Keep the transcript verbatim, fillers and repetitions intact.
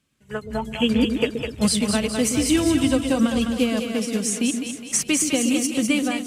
Bloc clinique. On suivra les précisions du docteur Marie-Pierre Preciosi, spécialiste des vagues.